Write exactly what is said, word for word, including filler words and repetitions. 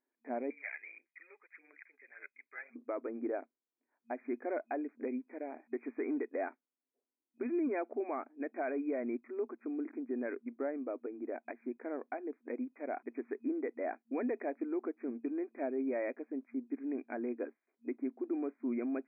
tarayya ne tun lokacin mulkin Janar Ibrahim Babangida a shekarar alif ɗari tara da casa'in da ɗaya. Birnin ya koma na tarayya ne tun lokacin mulkin Janar Ibrahim Babangida a shekarar alif ɗari tara da casa'in da ɗaya, wanda kafin lokacin birnin tarayya ya kasance birnin a Legas da ke kudu maso yammacin